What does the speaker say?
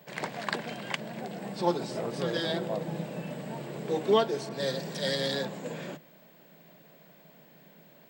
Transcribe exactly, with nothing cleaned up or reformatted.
そうです。それで僕はですね、えー